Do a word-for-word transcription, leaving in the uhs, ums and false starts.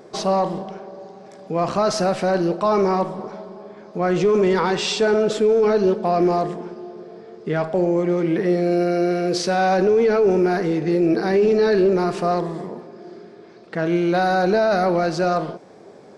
صر وخسف القمر وجمع الشمس والقمر يقول الإنسان يومئذ أين المفر كلا لا وزر